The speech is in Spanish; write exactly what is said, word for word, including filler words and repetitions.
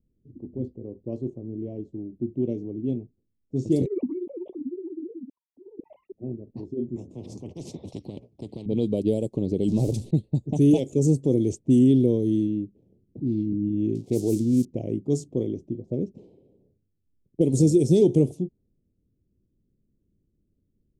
pues, pero toda su familia y su cultura es boliviana. Entonces siempre... No, por ejemplo, que cuando nos va a llevar a conocer el mar. Sí, a cosas por el estilo y, y que bolita y cosas por el estilo, ¿sabes? Pero pues es, es digo, pero